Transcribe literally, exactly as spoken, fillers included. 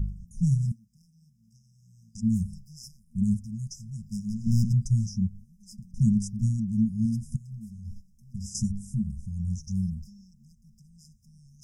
Comes down in all family, and set forth on his journey.